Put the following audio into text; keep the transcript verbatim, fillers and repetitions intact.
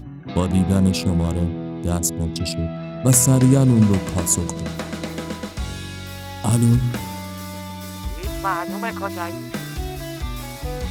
با دیدن شماره دست پاچه شد و سریعا اون رو پاسخ داد. الو؟ این معلومه کجایی؟